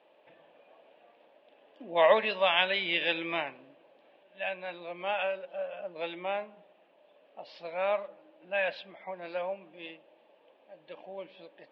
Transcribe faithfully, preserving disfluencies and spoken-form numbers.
وعرض عليه غلمان، لأن الغلمان الصغار لا يسمحون لهم بالدخول في القتال.